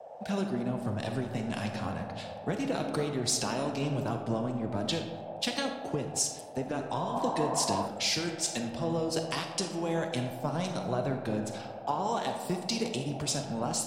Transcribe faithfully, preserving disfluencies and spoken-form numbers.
Pellegrino from Everything Iconic. Ready to upgrade your style game without blowing your budget? Check out Quince. They've got all the good stuff, shirts and polos, activewear, and fine leather goods, all at fifty to eighty percent less